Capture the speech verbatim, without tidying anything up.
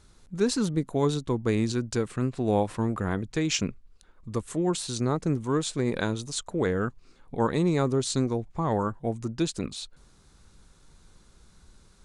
This is because it obeys a different law from gravitation. The force is not inversely as the square or any other single power of the distance.